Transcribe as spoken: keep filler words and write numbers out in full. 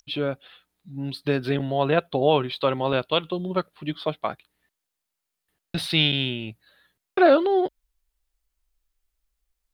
já uns desenhos mó aleatório, história mó aleatória, todo mundo vai confundir com o South Park. Assim, cara, eu não.